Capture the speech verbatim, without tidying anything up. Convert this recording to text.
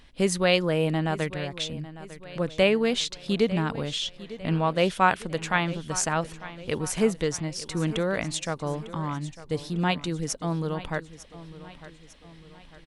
His way lay in another direction. What they wished, he did not wish, and while they fought for the triumph of the South, it was his business to endure and struggle on, that he might do his own little part.